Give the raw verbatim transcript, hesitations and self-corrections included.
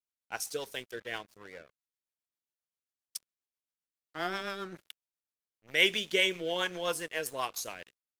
I still think they're down three oh. Um, maybe game one wasn't as lopsided.